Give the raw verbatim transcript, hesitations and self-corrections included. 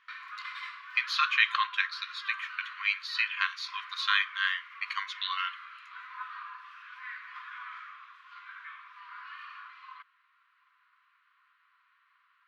In such a context, the distinction between siddhas of the same name becomes blurred.